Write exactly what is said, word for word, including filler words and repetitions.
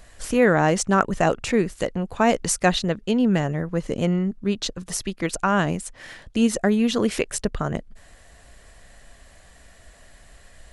theorized, not without truth, that in quiet discussion of any matter within reach of the speaker's eyes, these are usually fixed upon it.